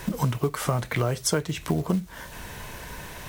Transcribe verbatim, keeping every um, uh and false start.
und Rückfahrt gleichzeitig buchen.